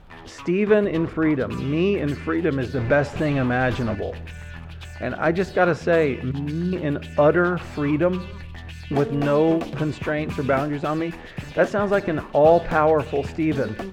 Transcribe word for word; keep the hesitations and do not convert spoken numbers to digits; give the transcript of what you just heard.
Steven in freedom, me in freedom is the best thing imaginable. And I just got to say, me in utter freedom with no constraints or boundaries on me, that sounds like an all-powerful Steven.